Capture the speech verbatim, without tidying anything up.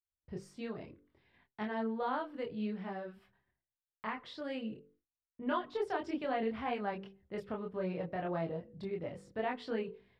pursuing. And I love that you have actually not just articulated, hey, like there's probably a better way to do this, but actually